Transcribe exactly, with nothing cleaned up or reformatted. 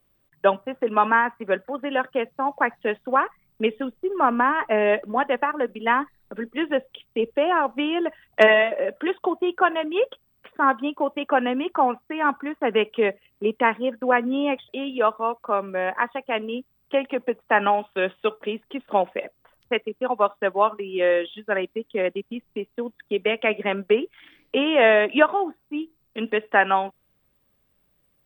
Donc, tu sais, c'est le moment, s'ils veulent poser leurs questions, quoi que ce soit, mais c'est aussi le moment, euh, moi, de faire le bilan un peu plus de ce qui s'est fait en ville, euh, plus côté économique, qui s'en vient côté économique. On le sait en plus avec euh, les tarifs douaniers, et il y aura comme euh, à chaque année quelques petites annonces euh, surprises qui seront faites. Cet été, on va recevoir les euh, Jeux olympiques euh, d'été spéciaux du Québec à Granby. Et euh, il y aura aussi une petite annonce